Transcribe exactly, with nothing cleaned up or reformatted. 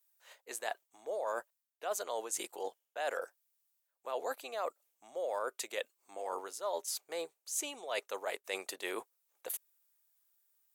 is that more doesn't always equal better. While working out more to get more results may seem like the right thing to do, the